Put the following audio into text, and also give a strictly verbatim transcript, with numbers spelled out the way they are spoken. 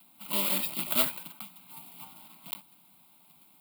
O S D card.